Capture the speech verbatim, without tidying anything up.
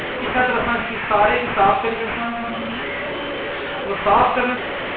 सारे साफ करके वो साफ करने